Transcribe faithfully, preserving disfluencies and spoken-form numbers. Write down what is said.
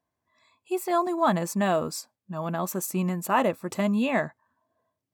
He's the only one as knows. No one else has seen inside it for ten year.